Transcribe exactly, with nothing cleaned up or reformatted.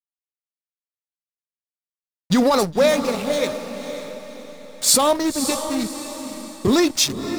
You want to wear your hair. Some even get the bleaching.